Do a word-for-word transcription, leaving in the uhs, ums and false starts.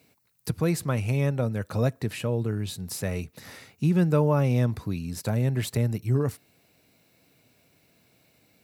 to place my hand on their collective shoulders and say, even though I am pleased, I understand that you're a